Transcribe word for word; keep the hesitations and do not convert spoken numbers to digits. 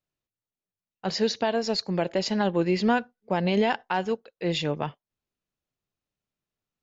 Els seus pares es converteixen al budisme quan ella àdhuc és jove.